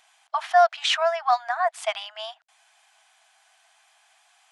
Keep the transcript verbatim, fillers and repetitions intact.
Oh, Philip, you surely will not, said Amy.